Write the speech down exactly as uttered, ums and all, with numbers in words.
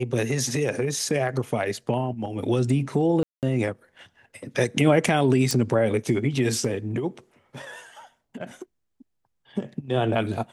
But his yeah, his sacrifice bomb moment was the coolest thing ever. And that, you know, that kind of leads into Bradley too. He just said, "Nope, no, no, no."